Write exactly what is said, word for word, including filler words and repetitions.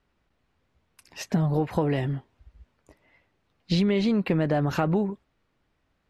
C'est un gros problème. J'imagine que madame Rabault…